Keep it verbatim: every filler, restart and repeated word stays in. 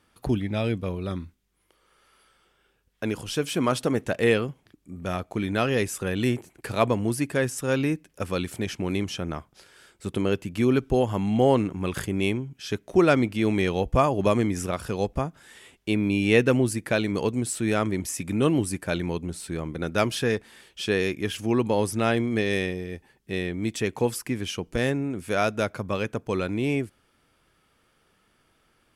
קולינרי בעולם. אני חושב שמה שאתה מתאר בקולינריה הישראלית קרה במוזיקה הישראלית, אבל לפני שמונים שנה. זאת אומרת, הגיעו לפה המון מלחינים שכולם הגיעו מאירופה, רובם ממזרח אירופה, עם ידע מוזיקלי מאוד מסוים ועם סגנון מוזיקלי מאוד מסוים. בן אדם ש, שישבו לו באוזניים אה, אה, מצ'ייקובסקי ושופן ועד הקברט הפולני.